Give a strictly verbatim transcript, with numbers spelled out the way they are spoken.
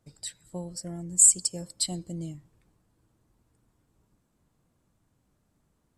The district revolves around the city of Champaner.